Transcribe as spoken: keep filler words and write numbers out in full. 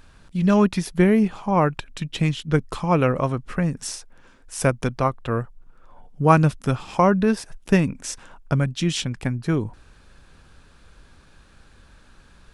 "You know it is very hard to change the color of a prince," said the doctor. "One of the hardest things a magician can do."